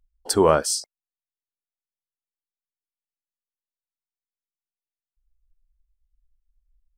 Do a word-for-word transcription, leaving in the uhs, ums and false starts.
to us.